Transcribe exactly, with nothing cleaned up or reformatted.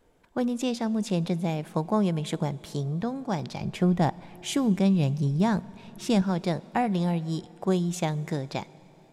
为您介绍目前正在佛光园美术馆屏东馆展出的《树跟人一样》，谢浩正二零二一归乡个展。